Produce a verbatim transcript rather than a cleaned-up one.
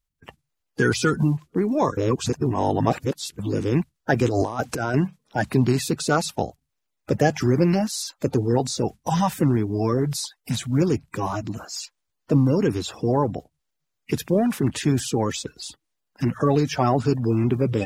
There's certain reward. In all of my bits of living, I get a lot done. I can be successful. But that drivenness that the world so often rewards is really godless. The motive is horrible. It's born from two sources: an early childhood wound of abandonment